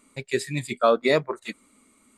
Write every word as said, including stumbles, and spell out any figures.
¿Qué significado tiene? Porque